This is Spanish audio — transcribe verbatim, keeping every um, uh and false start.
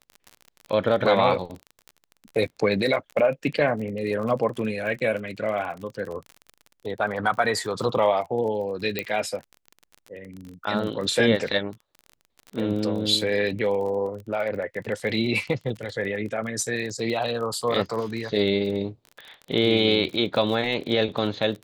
Otro Bueno, trabajo. después de las prácticas a mí me dieron la oportunidad de quedarme ahí trabajando, pero eh, también me apareció otro trabajo desde casa en, en un Ah, call sí, center. ese. mm, Entonces yo la verdad es que preferí, preferí evitarme ese, ese viaje de dos horas es- todos los días. sí. Y, Y y cómo es, y el concepto